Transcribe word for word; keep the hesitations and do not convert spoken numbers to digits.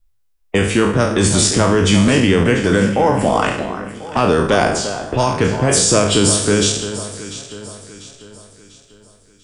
If your pet is discovered, you may be evicted or fined. Other pets, pocket pets such as fish,